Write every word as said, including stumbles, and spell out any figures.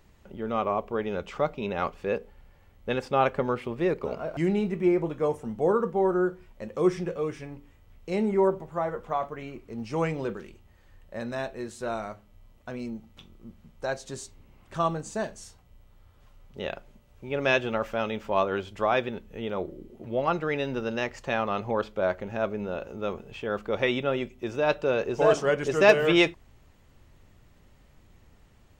you're not operating a trucking outfit, then it's not a commercial vehicle. You need to be able to go from border to border and ocean to ocean in your private property, enjoying liberty. And that is, uh, I mean, that's just common sense. Yeah. You can imagine our founding fathers driving, you know, wandering into the next town on horseback and having the, the sheriff go, hey, you know, you, is that, uh, is that, is that vehicle